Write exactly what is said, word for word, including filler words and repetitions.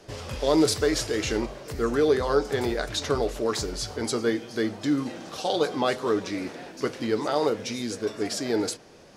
On the space station, there really aren't any external forces, and so they, they do call it micro-G, but the amount of G's that they see in this